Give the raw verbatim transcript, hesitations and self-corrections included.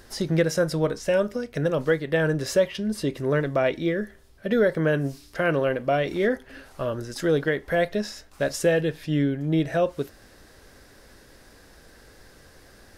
so you can get a sense of what it sounds like, and then I'll break it down into sections so you can learn it by ear. I do recommend trying to learn it by ear, um, as it's really great practice. That said, if you need help with